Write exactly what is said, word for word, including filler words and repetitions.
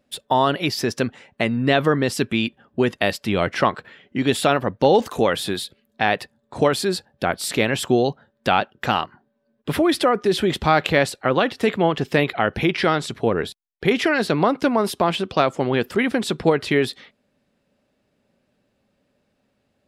on a system and never miss a beat with S D R Trunk. You can sign up for both courses at courses dot scanner school dot com. Before we start this week's podcast, I'd like to take a moment to thank our Patreon supporters. Patreon is a month-to-month sponsorship platform. We have three different support tiers.